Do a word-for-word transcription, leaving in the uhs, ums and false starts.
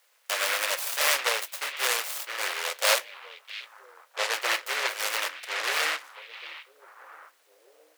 And then we're going to send those T Js to me, okay? What we're going to do is we're going to delete